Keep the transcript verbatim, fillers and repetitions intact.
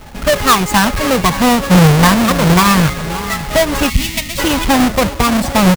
เครือข่ายสาธารณูปโภคหมู่ล้างและหมู่ล่าเป็นสิทธิมนุษยชนกดดัน